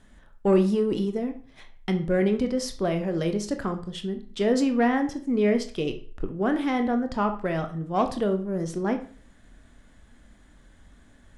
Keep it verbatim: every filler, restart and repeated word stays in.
Or you either? And burning to display her latest accomplishment, Josie ran to the nearest gate, put one hand on the top rail, and vaulted over as light